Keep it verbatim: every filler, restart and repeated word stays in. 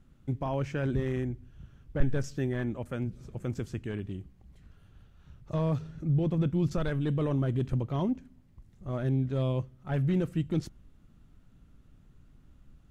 PowerShell in pen testing and offen offensive security. Uh, both of the tools are available on my GitHub account, uh, and uh, I've been a frequent